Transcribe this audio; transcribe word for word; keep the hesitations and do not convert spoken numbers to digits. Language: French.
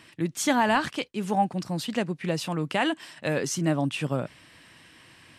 le tir à l'arc et vous rencontrez ensuite la population locale. Euh, c'est une aventure... Euh